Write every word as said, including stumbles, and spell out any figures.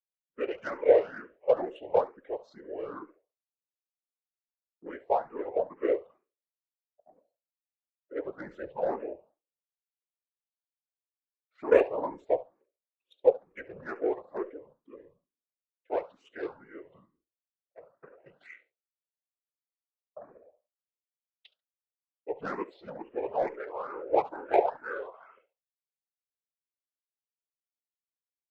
Again, all you, I'd also like the cutscene where we find her up on the bed. Everything seems normal. Sure, Helen, stop, stop giving me a heart attack and uh, try to scare me and okay, let's see what's going on here. What's going on here?